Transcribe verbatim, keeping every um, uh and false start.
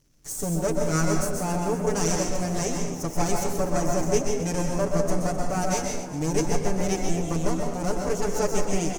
ਸੁੰਦਰ ਧਾਰਮਿਕ ਸਥਾਨ ਨੂੰ ਬਣਾਈ ਰੱਖਣ ਲਈ ਸਫਾਈ ਸੁਪਰਵਾਈਜ਼ਰ ਦੀ ਨਿਰੰਤਰ ਵਚਨਬੱਧਤਾ ਨੇ ਮੇਰੇ ਅਤੇ ਮੇਰੀ ਟੀਮ ਵੱਲੋਂ ਤੁਰੰਤ ਪ੍ਰਸ਼ੰਸਾ ਕੀਤੀ।